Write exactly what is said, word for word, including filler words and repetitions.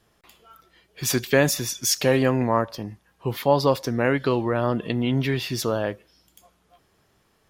His advances scare young Martin, who falls off the merry-go-round and injures his leg.